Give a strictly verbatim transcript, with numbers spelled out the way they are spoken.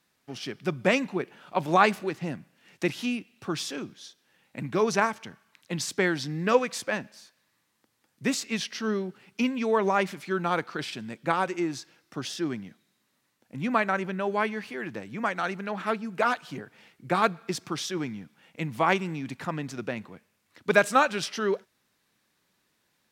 the banquet of life with him that he pursues and goes after and spares no expense. This is true in your life if you're not a Christian, that God is pursuing you. And you might not even know why you're here today. You might not even know how you got here. God is pursuing you, inviting you to come into the banquet. But that's not just true